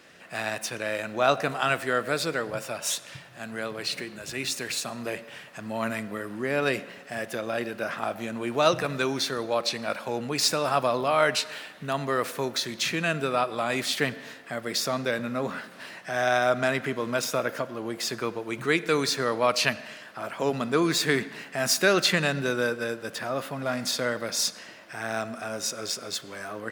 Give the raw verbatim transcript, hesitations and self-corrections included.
uh, today. And welcome, and if you're a visitor with us in Railway Street on this Easter Sunday morning, we're really uh, delighted to have you. And we welcome those who are watching at home. We still have a large number of folks who tune into that live stream every Sunday. And I know uh, many people missed that a couple of weeks ago, but we greet those who are watching at home and those who uh, still tune into the, the, the telephone line service um, as, as, as well. We're